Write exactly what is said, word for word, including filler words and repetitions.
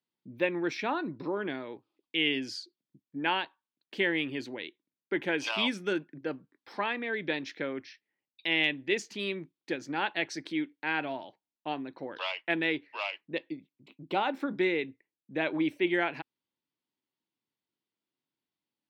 then Rashawn Bruno is not carrying his weight because no. he's the, the primary bench coach, and this team does not execute at all on the court. Right. And they, right. Th- God forbid that we figure out how